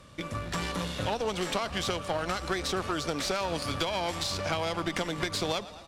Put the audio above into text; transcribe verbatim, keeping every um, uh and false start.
All the ones we've talked to so far, not great surfers themselves. The dogs, however, becoming big celebrities.